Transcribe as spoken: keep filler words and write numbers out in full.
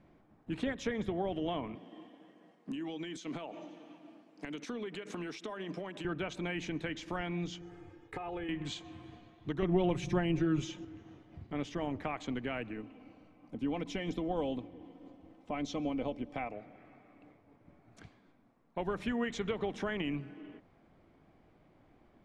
You can't change the world alone. You will need some help. And to truly get from your starting point to your destination takes friends, colleagues, the goodwill of strangers, and a strong coxswain to guide you. If you want to change the world, find someone to help you paddle. Over a few weeks of difficult training,